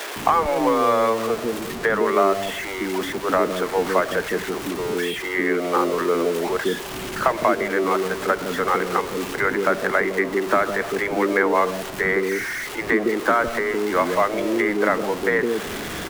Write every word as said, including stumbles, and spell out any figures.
Am uh, derulat și cu siguranță vom face acest lucru și în anul în curs. Campaniile noastre tradiționale am prioritate la identitate. Primul meu act de identitate, Ziua Familiei, Dragobet,